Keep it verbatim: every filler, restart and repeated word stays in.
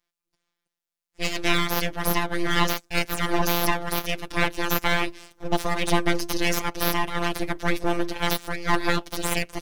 And now, Superstar Request, it's our most super Stupid podcast guy. And before we jump into today's episode, I'd like to take a brief moment to ask for your help to save the